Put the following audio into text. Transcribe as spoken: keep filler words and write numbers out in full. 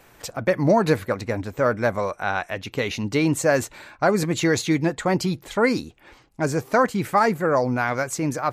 A bit more difficult to get into third level uh, education. Dean says, I was a mature student at twenty-three. As a thirty-five-year-old now, that seems